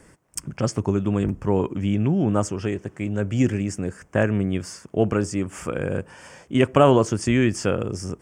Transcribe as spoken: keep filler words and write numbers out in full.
Часто, коли думаємо про війну, у нас вже є такий набір різних термінів, образів, і, як правило, асоціюється з